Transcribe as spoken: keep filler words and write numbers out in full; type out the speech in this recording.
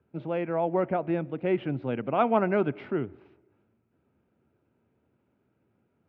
later. I'll work out the implications later. But I want to know the truth.